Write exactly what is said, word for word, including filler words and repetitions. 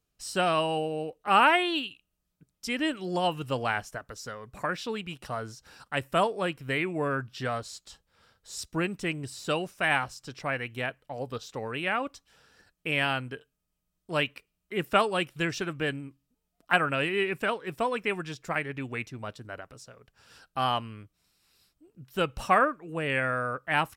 So I didn't love the last episode, partially because I felt like they were just sprinting so fast to try to get all the story out. And like, it felt like there should have been, I don't know, it felt it felt like they were just trying to do way too much in that episode. Um, the part where after